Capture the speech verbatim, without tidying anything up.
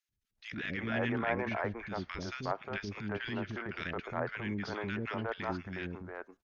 Die allgemeinen Eigenschaften des Wassers, dessen natürliche Verbreitung können gesondert nachgelesen werden.